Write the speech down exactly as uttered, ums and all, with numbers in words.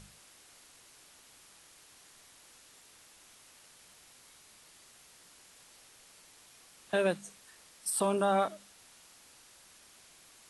Evet. Sonra